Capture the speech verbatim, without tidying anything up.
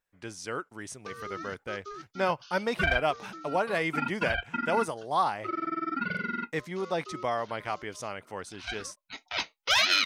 dessert recently for their birthday. No, I'm making that up. Why did I even do that? That was a lie. If you would like to borrow my copy of Sonic Forces, just